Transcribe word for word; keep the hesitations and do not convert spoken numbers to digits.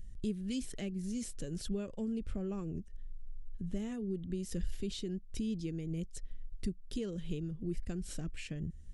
If this existence were only prolonged, there would be sufficient tedium in it to kill him with consumption.